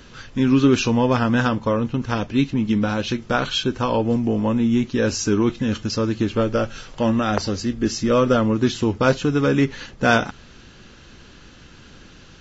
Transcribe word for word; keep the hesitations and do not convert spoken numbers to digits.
این روزو به شما و همه همکارانتون تبریک میگیم. به هر شکل بخش تعاون به عنوان یکی از سه رکن اقتصاد کشور در قانون اساسی بسیار در موردش صحبت شده، ولی در